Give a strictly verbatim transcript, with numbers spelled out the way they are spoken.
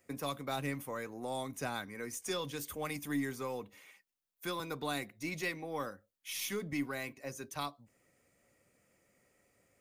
been talking about him for a long time. You know, he's still just twenty-three years old. Fill in the blank. D J Moore should be ranked as a top